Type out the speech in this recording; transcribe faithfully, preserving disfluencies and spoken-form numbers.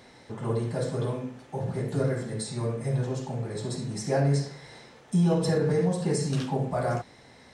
folclóricas fueron objeto de reflexión en esos congresos iniciales, y observemos que si comparamos